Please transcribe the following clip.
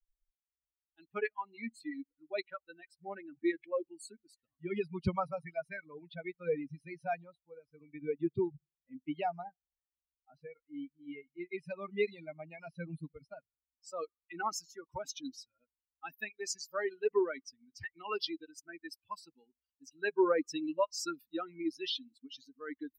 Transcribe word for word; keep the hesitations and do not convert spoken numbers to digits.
and put it on YouTube and wake up the next morning and be a global superstar. Y hoy es mucho más fácil hacerlo. Un chavito de dieciséis años puede hacer un video de YouTube en pijama, hacer y, y, y irse a dormir y en la mañana ser un superstar. So, in answer to your question, sir, I think this is very liberating. The technology that has made this possible is liberating lots of young musicians, which is a very good